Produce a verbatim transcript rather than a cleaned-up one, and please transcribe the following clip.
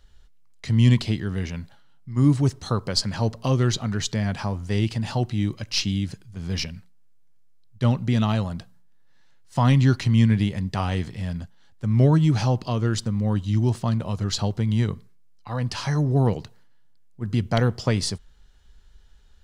Communicate your vision. Move with purpose and help others understand how they can help you achieve the vision. Don't be an island. Find your community and dive in. The more you help others, the more you will find others helping you. Our entire world would be a better place if